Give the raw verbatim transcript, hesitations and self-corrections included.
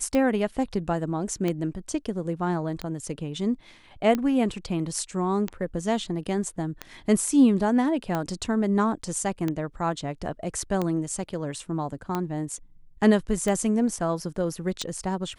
austerity affected by the monks made them particularly violent on this occasion, Edwy entertained a strong prepossession against them, and seemed on that account determined not to second their project of expelling the seculars from all the convents, and of possessing themselves of those rich establishments